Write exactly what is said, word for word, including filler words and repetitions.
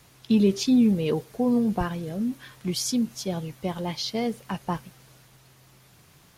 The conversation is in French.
Il est inhumé au columbarium du cimetière du Père-Lachaise à Paris.